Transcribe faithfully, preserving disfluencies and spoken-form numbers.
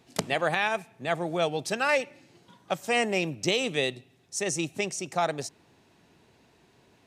Never have, never will. Well, tonight, a fan named David says he thinks he caught a mistake.